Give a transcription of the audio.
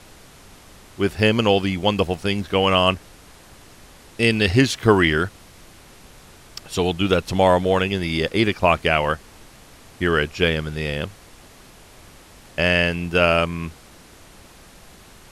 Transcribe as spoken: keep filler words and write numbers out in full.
with him and all the wonderful things going on in his career. So we'll do that tomorrow morning in the eight o'clock hour here at J M in the A M. And um,